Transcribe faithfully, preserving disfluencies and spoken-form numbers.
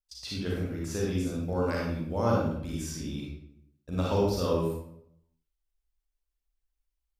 two different Greek cities in four ninety-one B C in the hopes of